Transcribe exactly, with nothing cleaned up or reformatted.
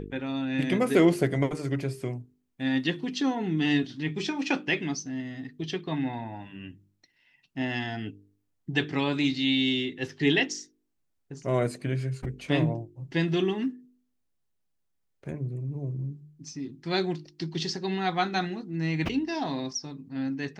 Pero ¿Y qué eh, más te de- gusta? ¿Qué más escuchas tú? eh, yo escucho, me, escucho muchos tecnos, eh, escucho como mm, em, The Prodigy, Skrillex, es- Oh, es que yo sí Pen- escucho Pendulum. Pendulum. Sí, ¿tú, algún- tú escuchas como una banda mu- eh, gringa o son, eh, de